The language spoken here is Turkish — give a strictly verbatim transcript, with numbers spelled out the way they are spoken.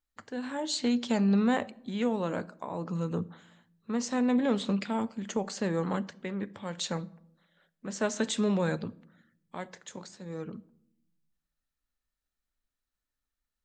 Yaptığı her şeyi kendime iyi olarak algıladım. Mesela ne biliyor musun? Kakülü çok seviyorum. Artık benim bir parçam. Mesela saçımı boyadım. Artık çok seviyorum.